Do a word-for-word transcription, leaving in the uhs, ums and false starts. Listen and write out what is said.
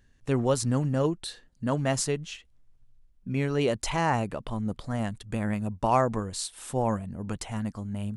There was no note, no message, merely a tag upon the plant bearing a barbarous foreign or botanical name.